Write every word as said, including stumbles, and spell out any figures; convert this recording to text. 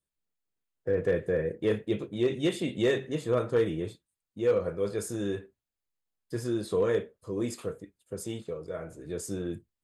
对对对，也也不也也许也也许算推理，也许也有很多就是就是所谓 police procedure 这样子，就是